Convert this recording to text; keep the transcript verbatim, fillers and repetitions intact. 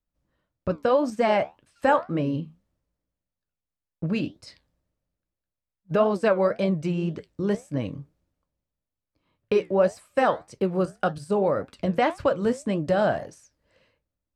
But those that felt me wept, those that were indeed listening. It was felt, it was absorbed. And that's what listening does.